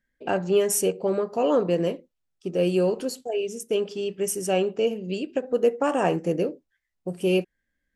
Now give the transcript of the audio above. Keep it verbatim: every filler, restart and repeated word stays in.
a vir a ser como a Colômbia, né? Que daí outros países têm que precisar intervir para poder parar, entendeu? Porque